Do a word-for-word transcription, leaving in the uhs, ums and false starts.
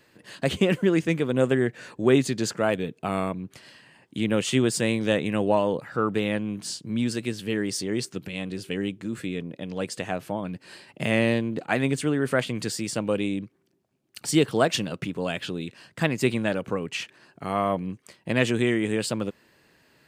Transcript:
I can't really think of another way to describe it. Um, you know, she was saying that, you know, while her band's music is very serious, the band is very goofy and, and likes to have fun. And I think it's really refreshing to see somebody, see a collection of people actually kind of taking that approach. Um, and as you'll hear, you'll hear some of the